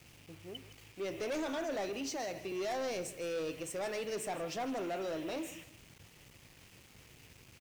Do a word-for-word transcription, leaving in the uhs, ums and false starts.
Uh-huh. Bien, ¿tenés a mano la grilla de actividades eh, que se van a ir desarrollando a lo largo del mes?